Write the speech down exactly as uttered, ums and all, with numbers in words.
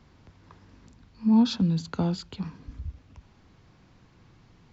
машины сказки